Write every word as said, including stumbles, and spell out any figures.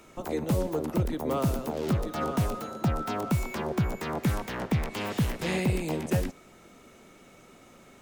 Walking home a crooked mile, crooked mile. Paying attention.